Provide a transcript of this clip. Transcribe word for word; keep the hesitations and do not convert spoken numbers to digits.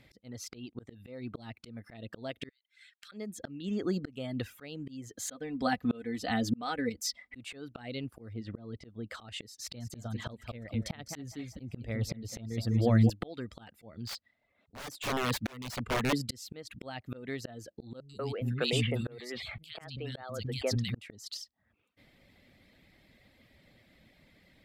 In a state with a very black Democratic electorate, pundits immediately began to frame these Southern black voters as moderates who chose Biden for his relatively cautious stances on health care and taxes in comparison to Sanders and Warren's bolder platforms. Less generous Bernie supporters dismissed black voters as low-information voters, casting ballots against interests.